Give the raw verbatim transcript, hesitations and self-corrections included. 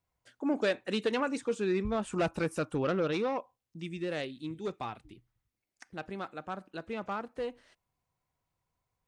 Comunque, ritorniamo al discorso di prima sull'attrezzatura. Allora, io dividerei in due parti. La prima, la par- la prima parte